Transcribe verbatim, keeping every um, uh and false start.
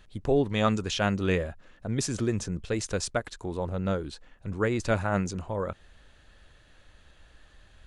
He pulled me under the chandelier, and Missus Linton placed her spectacles on her nose and raised her hands in horror.